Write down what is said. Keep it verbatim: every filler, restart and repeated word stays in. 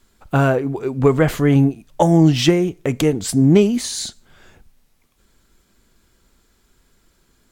Uh, we're refereeing Angers against Nice.